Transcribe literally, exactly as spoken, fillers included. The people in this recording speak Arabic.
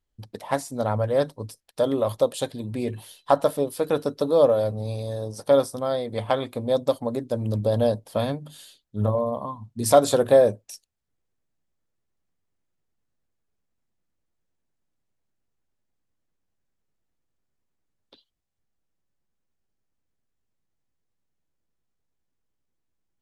بتحسن العمليات وتقلل الأخطاء بشكل كبير. حتى في فكرة التجارة، يعني الذكاء الاصطناعي بيحلل كميات ضخمة جدا من البيانات، فاهم؟ اللي هو اه بيساعد الشركات.